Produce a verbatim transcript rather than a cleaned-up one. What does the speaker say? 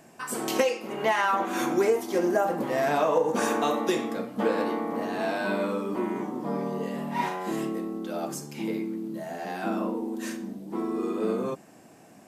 Take me now with your loving now. I think I'm ready now. Yeah, intoxicate me now. Whoa.